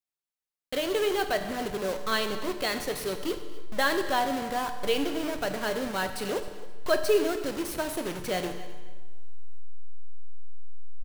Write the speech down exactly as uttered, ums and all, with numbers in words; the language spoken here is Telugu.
రెండు వేల పద్నాలుగులో ఆయనకు క్యాన్సర్ సోకి దాని కారణంగా రెండు వేల పదహారు మార్చిలో కొచ్చిలో తుదిశ్వాస విడిచారు.